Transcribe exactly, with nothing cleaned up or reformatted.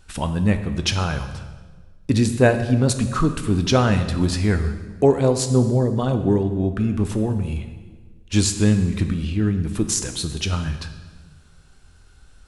on the neck of the child. It is that he must be cooked for the giant who is here, or else no more of my world will be before me. Just then we could be hearing the footsteps of the giant.